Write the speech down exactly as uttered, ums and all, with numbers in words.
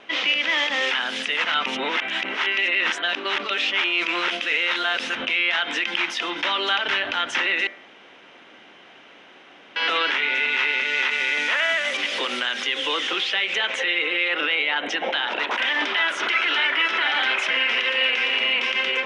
সেই মুহূর্তে লাশকে আজ কিছু বলার আছে তোরে কোনা যে বধু সাইজাছে রে আজ তার ফ্যান্টাস্টিক লাগতাছে।